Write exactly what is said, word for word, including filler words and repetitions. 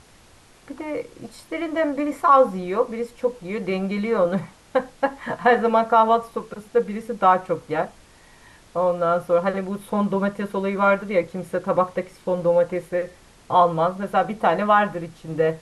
Bir de içlerinden birisi az yiyor, birisi çok yiyor, dengeliyor onu. Her zaman kahvaltı sofrasında birisi daha çok yer. Ondan sonra hani bu son domates olayı vardır ya, kimse tabaktaki son domatesi almaz. Mesela bir tane vardır içinde.